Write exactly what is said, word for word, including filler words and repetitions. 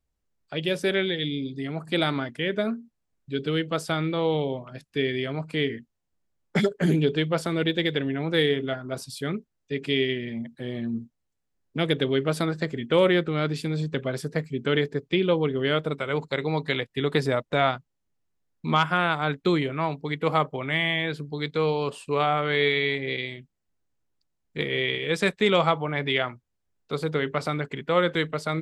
Hay que hacer el, el, digamos que la maqueta. Yo te voy pasando, este, digamos que yo estoy pasando ahorita que terminamos de la, la sesión, de que, eh, no, que te voy pasando este escritorio, tú me vas diciendo si te parece este escritorio, este estilo, porque voy a tratar de buscar como que el estilo que se adapta más a- al tuyo, ¿no? Un poquito japonés, un poquito suave, eh, ese estilo japonés, digamos. Entonces te voy pasando escritorio, te voy pasando